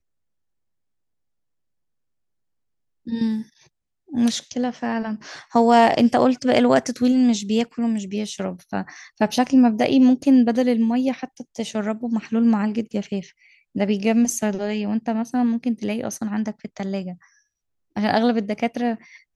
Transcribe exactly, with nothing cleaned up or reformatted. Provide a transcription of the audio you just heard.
امم مشكلة فعلا. هو انت قلت بقى الوقت طويل مش بياكل ومش بيشرب ف... فبشكل مبدئي ممكن بدل المية حتى تشربه محلول معالجة جفاف. ده بيجاب من الصيدلية، وانت مثلا ممكن تلاقي اصلا عندك في التلاجة، عشان اغلب الدكاترة